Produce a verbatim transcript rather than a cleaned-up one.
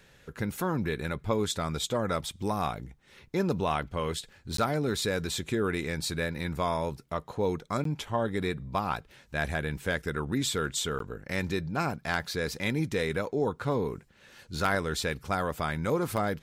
confirmed it in a post on the startup's blog. In the blog post, Zeiler said the security incident involved a, quote, untargeted bot that had infected a research server and did not access any data or code. Zeiler said Clarifai notified